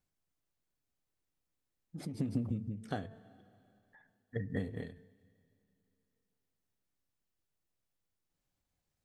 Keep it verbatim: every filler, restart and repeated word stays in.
はい。ええ、ええ。